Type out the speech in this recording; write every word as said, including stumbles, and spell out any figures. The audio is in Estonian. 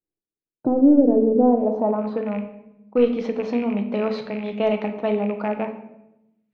ka võõral või vaenlasel on sõnum, kuigi seda sõnumit ei oska nii kergelt välja lugeda.